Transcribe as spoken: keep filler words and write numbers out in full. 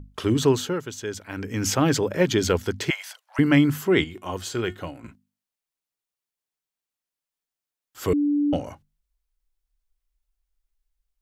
Occlusal surfaces and incisal edges of the teeth remain free of silicone. Furthermore,